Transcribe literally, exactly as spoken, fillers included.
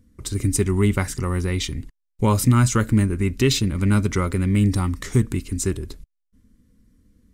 to consider revascularization, whilst NICE recommend that the addition of another drug in the meantime could be considered.